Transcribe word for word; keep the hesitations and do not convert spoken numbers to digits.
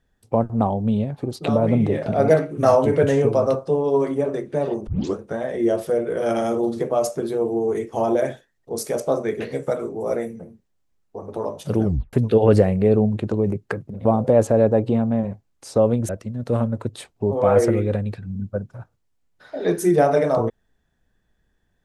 Spot Naomi है, फिर उसके बाद नाओमी हम है, देख लेंगे अगर नाओमी बाकी पे कुछ नहीं हो पाता शुरुआत। तो यार देखते हैं, रूम हो सकता है, या फिर रूम के पास पे जो वो एक हॉल है उसके आसपास देख लेंगे, पर वो अरेंजमेंट वो थोड़ा मुश्किल है। रूम फिर दो हो जाएंगे, रूम की तो कोई दिक्कत नहीं, वहां पे ऐसा रहता कि हमें सर्विंग आती ना, तो हमें कुछ वो पार्सल वही, वगैरह नहीं करना पड़ता। लेट्स सी, जहाँ तक है तो नाओमी